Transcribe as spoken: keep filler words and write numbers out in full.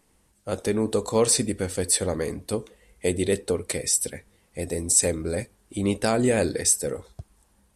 Ha tenuto corsi di perfezionamento e diretto orchestre ed ensemble in Italia e all'estero.